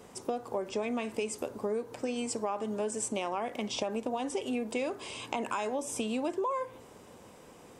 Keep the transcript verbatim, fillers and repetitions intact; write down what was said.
Facebook or join my Facebook group, please, Robin Moses Nail Art, and show me the ones that you do, and I will see you with more.